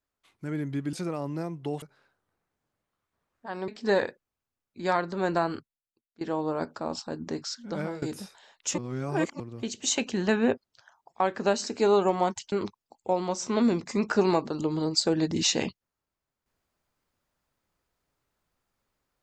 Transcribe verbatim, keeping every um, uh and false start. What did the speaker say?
Ne bileyim birbirlerinden anlayan dost. Yani belki de yardım eden biri olarak kalsaydı Dexter daha iyiydi. Evet. Çünkü Ya böyle haklı orada. hiçbir şekilde bir arkadaşlık ya da romantik olmasını mümkün kılmadı Luma'nın söylediği şey.